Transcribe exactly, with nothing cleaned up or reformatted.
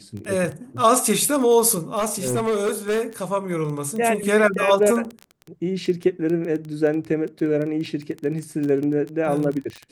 Evet, az çeşit ama olsun. Az çeşit Evet. ama öz ve kafam yorulmasın. Yani Çünkü herhalde miktarda altın iyi şirketlerin ve düzenli temettü veren iyi şirketlerin hisselerinde de Evet. alınabilir.